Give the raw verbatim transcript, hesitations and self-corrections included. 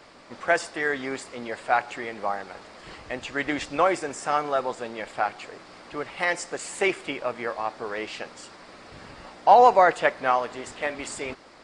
compressed air use in your factory environment, and to reduce noise and sound levels in your factory, to enhance the safety of your operations. All of our technologies can be seen